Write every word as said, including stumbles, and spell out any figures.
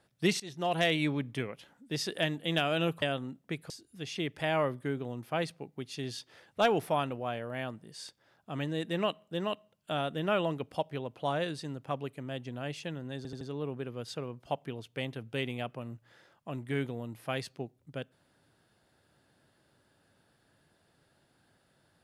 This is not how you would do it. This and you know, and because the sheer power of Google and Facebook, which is they will find a way around this. I mean, they're, they're not they're not uh, they're no longer popular players in the public imagination, and there's there's a little bit of a sort of a populist bent of beating up on on Google and Facebook, but